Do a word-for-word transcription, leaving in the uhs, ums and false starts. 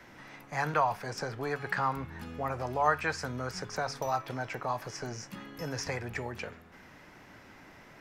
and office, as we have become one of the largest and most successful optometric offices in the state of Georgia.